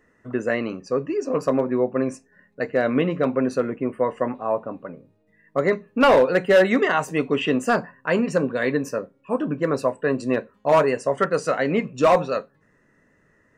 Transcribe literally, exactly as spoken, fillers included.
designing. So these are some of the openings like uh, many companies are looking for from our company. Okay, now like uh, you may ask me a question, sir, I need some guidance, sir, how to become a software engineer or a software tester. I need jobs, sir.